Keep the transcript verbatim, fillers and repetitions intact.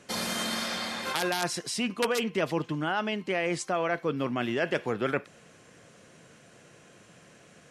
A las cinco veinte, afortunadamente a esta hora con normalidad, de acuerdo al reporte